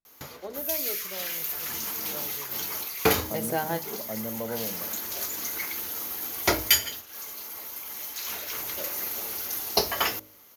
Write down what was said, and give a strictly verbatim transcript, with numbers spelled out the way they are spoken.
O neden yakın olmasın? Mesela annem, annem babam onlar.